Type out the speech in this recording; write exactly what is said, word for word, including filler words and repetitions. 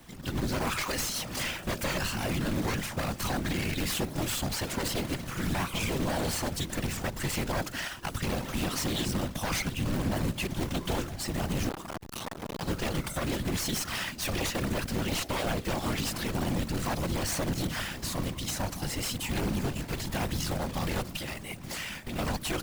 de nous avoir choisis. La Terre a une nouvelle fois tremblé et les secousses ont cette fois-ci été plus largement ressenties que les fois précédentes. Après plusieurs séismes proches d'une magnitude de deux ces derniers jours, un tremblement de terre de trois virgule six sur l'échelle ouverte de Richter a été enregistré dans la nuit de vendredi à samedi. Son épicentre s'est situé au niveau du Petit Arabison dans les Hautes-Pyrénées. Une aventure